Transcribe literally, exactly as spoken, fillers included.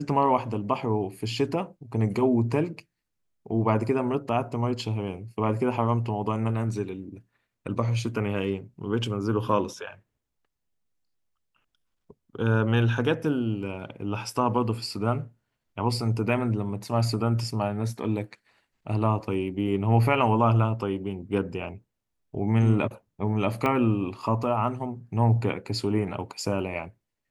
نزلت مرة واحدة البحر في الشتاء وكان الجو تلج، وبعد كده مرضت قعدت مريض شهرين، فبعد كده حرمت موضوع ان انا انزل ال- البحر الشتاء نهائيا، ما بقتش بنزله خالص يعني. آه، من الحاجات ال- اللي لاحظتها برضه في السودان، يعني بص انت دايما لما تسمع السودان تسمع الناس تقول لك اهلها طيبين، هو فعلا والله اهلها طيبين بجد يعني. ومن مم. الأف... ومن الافكار الخاطئة عنهم انهم ك... كسولين او كسالى يعني.